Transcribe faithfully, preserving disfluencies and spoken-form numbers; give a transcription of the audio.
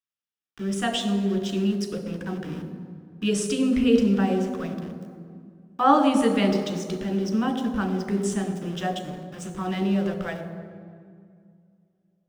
the reception in which he meets with in company, the esteem paid him by his acquaintance. All these advantages depend as much upon his good sense and judgment as upon any other part.